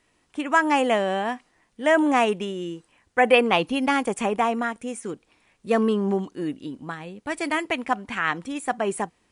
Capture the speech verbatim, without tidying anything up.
คิดว่าไงเหรอเริ่มไงดีประเด็นไหนที่น่าจะใช้ได้มากที่สุดยังมีมุมอื่นอีกไหมเพราะฉะนั้นเป็นคำถามที่